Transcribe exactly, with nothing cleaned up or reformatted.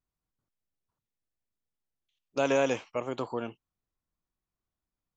Dale, dale, perfecto, Julián.